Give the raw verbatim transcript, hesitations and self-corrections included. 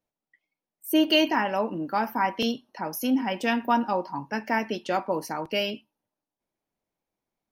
司機大佬唔該快啲，頭先喺將軍澳唐德街跌咗部手機